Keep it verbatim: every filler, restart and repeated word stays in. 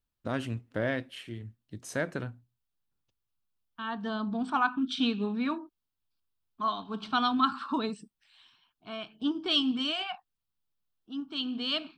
Dagem Pet, etcétera. Adam, bom falar contigo, viu? Ó, vou te falar uma coisa. É, entender, entender